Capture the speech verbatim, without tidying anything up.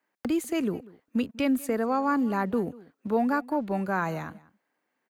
ᱟᱹᱨᱤᱥᱮᱞᱩ ᱢᱤᱫᱴᱮᱱ ᱥᱮᱨᱣᱟᱣᱟᱱ ᱞᱟᱹᱰᱩ ᱵᱚᱸᱜᱟ ᱠᱚ ᱵᱚᱸᱜᱟ ᱟᱭᱟ ᱾